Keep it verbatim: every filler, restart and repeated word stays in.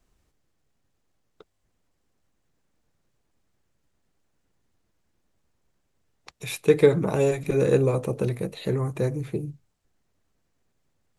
افتكر معايا كده ايه اللقطات اللي كانت حلوة تاني فيه.